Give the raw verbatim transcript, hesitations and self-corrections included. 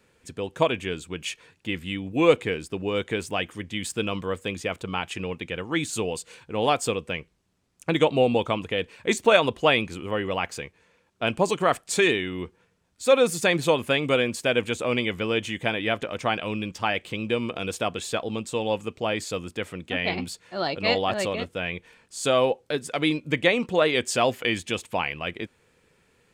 to build cottages, which give you workers. The workers, like, reduce the number of things you have to match in order to get a resource, and all that sort of thing. And it got more and more complicated. I used to play on the plane because it was very relaxing. And Puzzlecraft two sort of does the same sort of thing, but instead of just owning a village, you kind of you have to try and own an entire kingdom and establish settlements all over the place. So there's different games okay. I like and it. all that like sort it. of thing. So it's, I mean, the gameplay itself is just fine. Like it.